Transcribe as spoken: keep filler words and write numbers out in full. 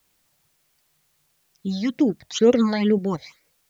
ютуб черная любовь